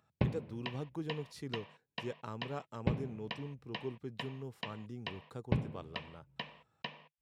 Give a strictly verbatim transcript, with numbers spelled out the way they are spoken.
এটা দুর্ভাগ্যজনক ছিল যে আমরা আমাদের নতুন প্রকল্পের জন্য ফান্ডিং রক্ষা করতে পারলাম না।